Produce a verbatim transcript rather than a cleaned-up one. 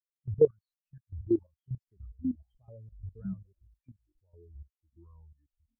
The horse kept his blue eyes fixed on him, plowing up the ground with his feet while he groaned.